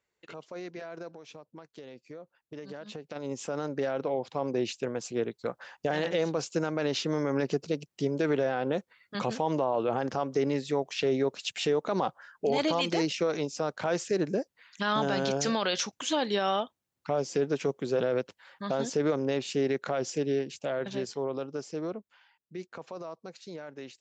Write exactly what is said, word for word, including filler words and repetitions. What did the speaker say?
Kafayı bir yerde boşaltmak gerekiyor. Bir de Hı hı. gerçekten insanın bir yerde ortam değiştirmesi gerekiyor. Yani Evet. en basitinden ben eşimin memleketine gittiğimde bile yani Hı hı. kafam dağılıyor. Hani tam deniz yok, şey yok, hiçbir şey yok ama ortam Nereliydi? değişiyor. İnsan Kayserili. Ha, ben gittim Ee, oraya. Çok güzel ya. Kayseri de çok güzel, evet. Hı Ben hı. seviyorum Nevşehir'i, Kayseri'yi, işte Evet. Erciyes'i, oraları da seviyorum. Bir kafa dağıtmak için yer değiştirmek